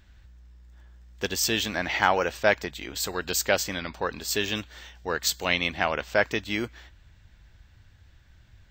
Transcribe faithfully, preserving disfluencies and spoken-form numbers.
the decision and how it affected you. So we're discussing an important decision, we're explaining how it affected you,